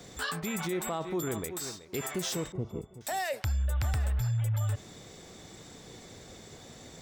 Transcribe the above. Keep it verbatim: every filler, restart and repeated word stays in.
DJ পাপুর remix Ekteshwar থেকে।